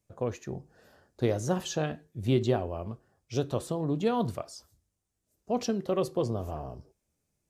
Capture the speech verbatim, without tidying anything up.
Kościół, to ja zawsze wiedziałam, że to są ludzie od was. Po czym to rozpoznawałam?